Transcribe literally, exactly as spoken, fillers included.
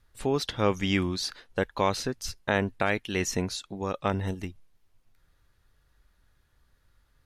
Reinforced her views that corsets and tight lacings were unhealthy.